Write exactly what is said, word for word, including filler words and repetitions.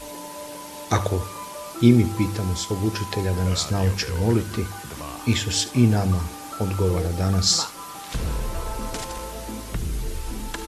Ako i mi pitamo svog učitelja da nas nauči moliti, Isus i nama odgovara danas: